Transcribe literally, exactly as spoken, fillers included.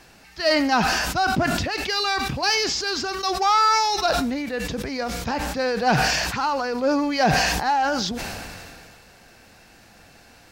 the particular places in the world that needed to be affected. Hallelujah. As